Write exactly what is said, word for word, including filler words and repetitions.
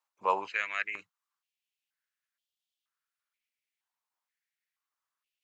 बहू से हमारी